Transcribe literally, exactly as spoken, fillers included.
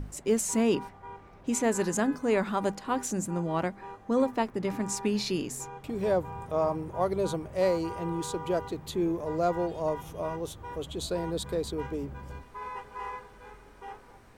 is safe. He says it is unclear how the toxins in the water will affect the different species. If you have um, organism A and you subject it to a level of, uh, let's, let's just say in this case it would be